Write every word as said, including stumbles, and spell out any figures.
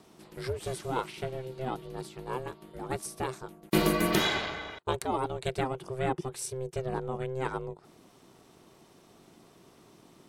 Joue ce soir chez le leader du national, le Red Star. Un corps a donc été retrouvé à proximité de la Morinière à Moucou.